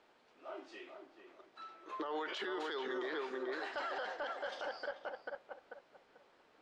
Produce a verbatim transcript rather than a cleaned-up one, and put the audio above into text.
ninety. No, we're two filming you.